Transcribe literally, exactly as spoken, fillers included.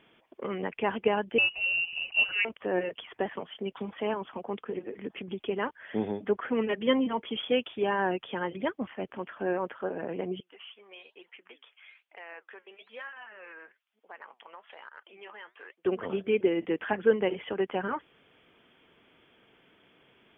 on n'a qu'à regarder euh, qui se passe en ciné-concert, on se rend compte que le, le public est là. Mmh. Donc on a bien identifié qu'il y a, qu'il y a un lien en fait entre, entre la musique de film et, et le public, euh, que les médias euh, voilà, ont tendance à ignorer un peu. Donc ouais. l'idée de, de Trackzone d'aller sur le terrain,